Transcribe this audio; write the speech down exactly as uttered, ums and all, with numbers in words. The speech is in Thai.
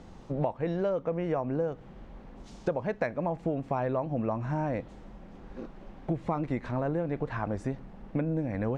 บอกให้เลิกก็ไม่ยอมเลิกจะบอกให้แต่งก็มาฟูมไฟร้องห่มร้องไห้กูฟังกี่ครั้งแล้วเรื่องนี้กูถามหน่อยสิมันเหนื่อยนะเว้ย